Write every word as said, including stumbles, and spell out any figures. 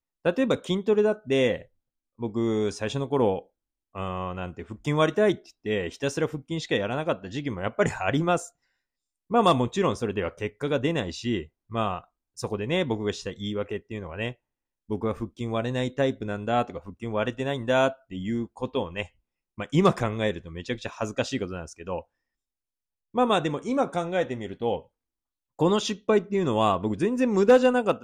例えば筋トレだって、僕、最初の頃、あなんて腹筋割りたいって言って、ひたすら腹筋しかやらなかった時期もやっぱりあります。まあまあもちろんそれでは結果が出ないし、まあそこでね、僕がした言い訳っていうのがね、僕は腹筋割れないタイプなんだとか腹筋割れてないんだっていうことをね、まあ今考えるとめちゃくちゃ恥ずかしいことなんですけど、まあまあでも今考えてみると、この失敗っていうのは僕全然無駄じゃなかった